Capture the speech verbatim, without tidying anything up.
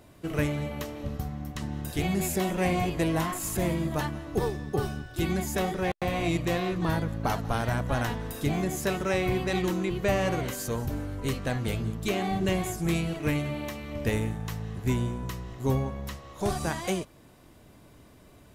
Rey. ¿Quién es el rey de la selva? Uh, uh. ¿Quién es el rey del mar? Pa, para, para. ¿Quién es el rey del universo? Y también, ¿quién es mi rey? Te digo J E